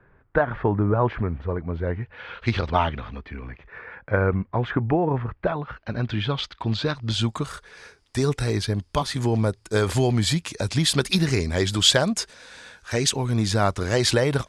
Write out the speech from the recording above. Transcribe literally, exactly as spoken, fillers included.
Terfel de Welshman, zal ik maar zeggen. Richard Wagner natuurlijk. Um, als geboren verteller en enthousiast concertbezoeker deelt hij zijn passie voor, met, uh, voor muziek het liefst met iedereen. Hij is docent, reisorganisator, reisleider,